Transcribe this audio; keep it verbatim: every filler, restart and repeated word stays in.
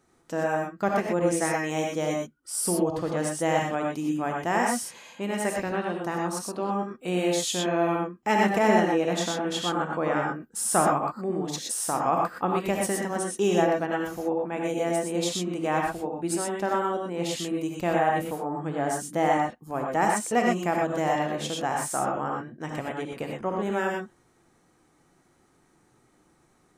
kategorizálni egy-egy szót, hogy az der, vagy di, vagy das. Én ezekre nagyon támaszkodom, és ennek ellenére sajnos vannak olyan szavak, mumus szavak, amiket szerintem az életben nem fogok megjegyezni, és mindig el fogok bizonytalanodni, és mindig keverni fogom, hogy az der, vagy das. Leginkább a der és a das-szal van nekem egyébként problémám.